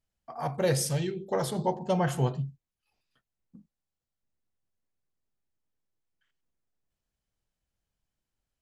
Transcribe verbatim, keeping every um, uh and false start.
a pressão e o coração palpita mais forte.